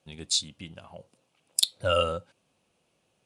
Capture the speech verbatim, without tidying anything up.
一个疾病，然后呃。